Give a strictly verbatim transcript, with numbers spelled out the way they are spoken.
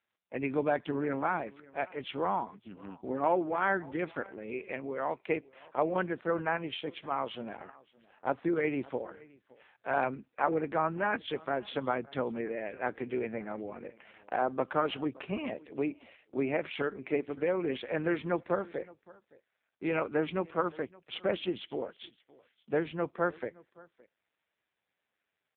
and you go back to real life. Uh, it's wrong. Mm-hmm. We're all wired differently, and we're all capable. I wanted to throw ninety-six miles an hour. I threw eighty-four. Um, I would have gone nuts if I'd, somebody told me that I could do anything I wanted, uh, because we can't. We we have certain capabilities, and there's no perfect. You know, there's no perfect, especially in sports. There's no perfect.